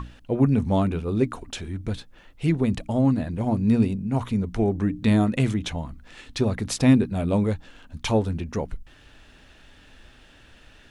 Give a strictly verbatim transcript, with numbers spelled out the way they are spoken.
I wouldn't have minded a lick or two, but he went on and on, nearly knocking the poor brute down every time, till I could stand it no longer and told him to drop it.